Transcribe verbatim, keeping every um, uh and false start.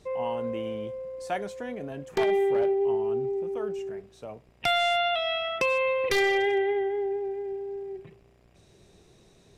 on the second string and then twelfth fret on the third string. So.